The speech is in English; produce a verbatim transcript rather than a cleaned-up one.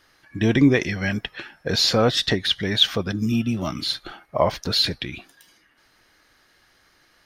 During the event, a search takes place for the needy ones of the city.